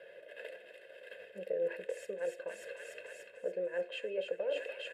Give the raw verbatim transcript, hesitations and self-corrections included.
ندير واحد السمعلقه هاد المعالق شويه كبار